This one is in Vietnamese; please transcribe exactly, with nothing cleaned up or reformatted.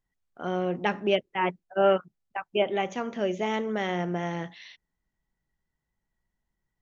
Ờ, đặc biệt là ờ, đặc biệt là trong thời gian mà mà